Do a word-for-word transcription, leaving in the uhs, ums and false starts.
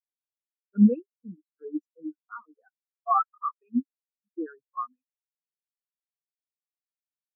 The main industries in Italia are cropping and dairy farming.